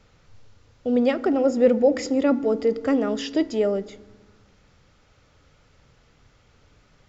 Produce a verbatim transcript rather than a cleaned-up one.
У меня канал sberbox не работает канал что делать